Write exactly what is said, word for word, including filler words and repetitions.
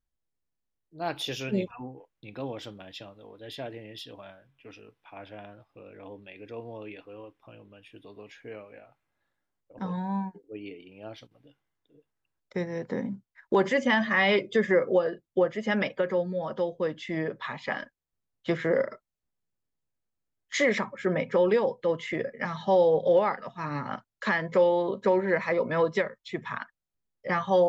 那其实你跟我你跟我是蛮像的，我在夏天也喜欢就是爬山和，然后每个周末也和朋友们去走走 trail 呀，然后哦，有个野营啊什么的。对。对对对，我之前还就是我我之前每个周末都会去爬山，就是至少是每周六都去，然后偶尔的话看周周日还有没有劲儿去爬。然后